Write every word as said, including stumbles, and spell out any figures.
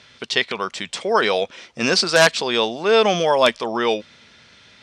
particular tutorial, and this is actually a little more like the real